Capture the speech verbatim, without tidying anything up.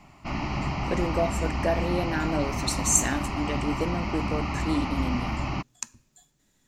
Rydw i'n gorfod gyrru yn aml wythnos nesaf, ond rydw i ddim yn gwybod pryd yn union.